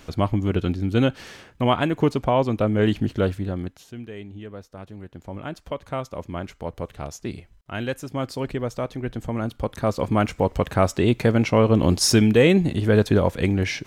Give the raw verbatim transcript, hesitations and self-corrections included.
das machen würdet. In diesem Sinne nochmal eine kurze Pause und dann melde ich mich gleich wieder mit Simdane hier bei Starting Grid, dem Formel eins Podcast auf meinsportpodcast punkt de. Ein letztes Mal zurück hier bei Starting Grid, dem Formel eins Podcast auf meinsportpodcast punkt de. Kevin Scheuren und Simdane. Ich werde jetzt wieder auf Englisch